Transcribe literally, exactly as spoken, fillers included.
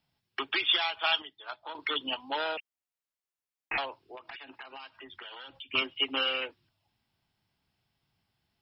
dubbii siyaasaa miti rakkoon keenya immoo waggaa shantamaattis gahooti keessinee